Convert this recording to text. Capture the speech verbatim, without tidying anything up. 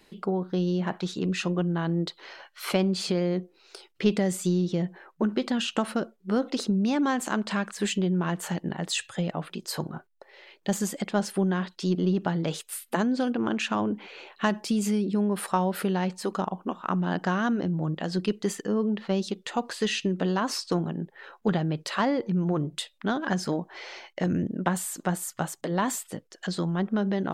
Chicorée hatte ich eben schon genannt, Fenchel, Petersilie und Bitterstoffe wirklich mehrmals am Tag zwischen den Mahlzeiten als Spray auf die Zunge. Das ist etwas, wonach die Leber lechzt. Dann sollte man schauen, hat diese junge Frau vielleicht sogar auch noch Amalgam im Mund? Also gibt es irgendwelche toxischen Belastungen oder Metall im Mund, ne? Also ähm, was, was, was belastet. Also manchmal werden